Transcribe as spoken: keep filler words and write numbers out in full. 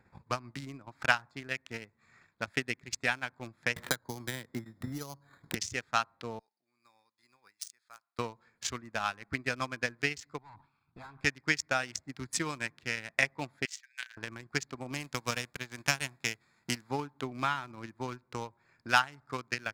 un bambino fragile che la fede cristiana confessa come il Dio che si è fatto uno di noi, si è fatto solidale. Quindi a nome del Vescovo e anche di questa istituzione che è confessionale, ma in questo momento vorrei presentare anche il volto umano, il volto laico della